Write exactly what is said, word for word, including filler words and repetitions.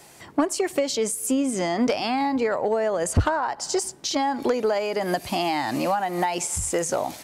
Once your fish is seasoned and your oil is hot, just gently lay it in the pan. You want a nice sizzle.